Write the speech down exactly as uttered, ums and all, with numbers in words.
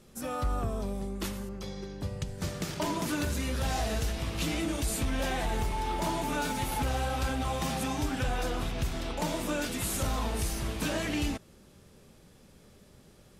On veut des rêves qui nous soulèvent, on veut des fleurs à nos douleurs, on veut du sens, de l'image.